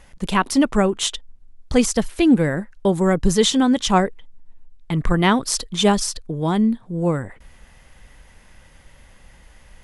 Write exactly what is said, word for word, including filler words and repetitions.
The captain approached, placed a finger over a position on the chart, and pronounced just one word.